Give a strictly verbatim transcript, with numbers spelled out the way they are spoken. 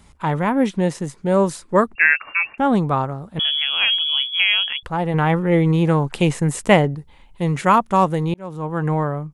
I ravaged Missus Mills' work smelling bottle and applied an ivory needle case instead, and dropped all the needles over Nora.